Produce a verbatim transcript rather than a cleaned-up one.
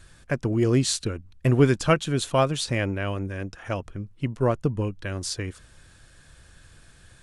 At the wheel he stood, and with a touch of his father's hand now and then to help him, he brought the boat down safe.